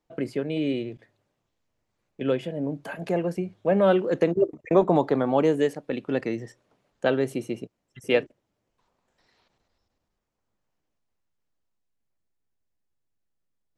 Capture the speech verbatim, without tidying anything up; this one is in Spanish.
prisión y, y lo echan en un tanque, algo así. Bueno, algo, tengo, tengo como que memorias de esa película que dices. Tal vez sí, sí, sí, es cierto.